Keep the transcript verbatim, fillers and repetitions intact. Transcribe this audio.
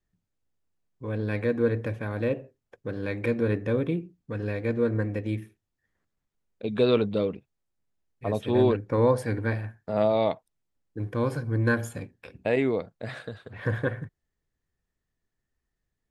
ولا جدول التفاعلات، ولا الجدول الدوري، ولا جدول مندليف؟ الجدول الدوري. يا على سلام، طول. انت واثق بقى. اه. انت واثق من نفسك. ايوه.